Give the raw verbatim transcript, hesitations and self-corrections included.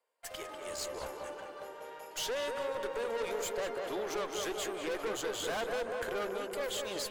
niezłomnym. Przygód było już tak dużo w życiu jego, że żaden kronikarz nie